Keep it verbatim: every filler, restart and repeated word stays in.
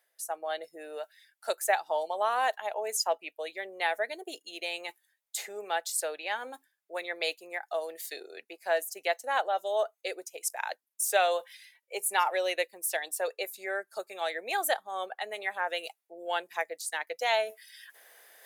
someone who cooks at home a lot, I always tell people you're never going to be eating too much sodium when you're making your own food, because to get to that level, it would taste bad. So it's not really the concern. So if you're cooking all your meals at home and then you're having one packaged snack a day,